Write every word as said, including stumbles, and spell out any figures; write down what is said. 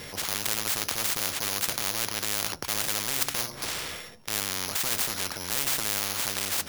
og fremmederne, der så også får lov til at arbejde med det, jeg brænder allermest for. Og så er jeg tidligere gymnasielærer og har læst